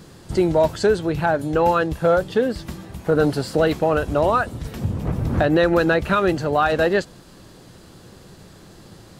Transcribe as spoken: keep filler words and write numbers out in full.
Boxes, we have nine perches for them to sleep on at night, and then when they come in to lay, they just